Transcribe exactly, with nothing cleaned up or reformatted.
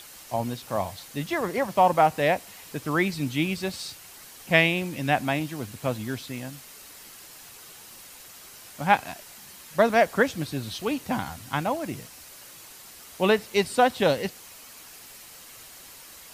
on this cross. Did you ever, you ever thought about that? That the reason Jesus came in that manger was because of your sin? Well, how, Brother Matt, Christmas is a sweet time. I know it is. Well, it's it's such a it's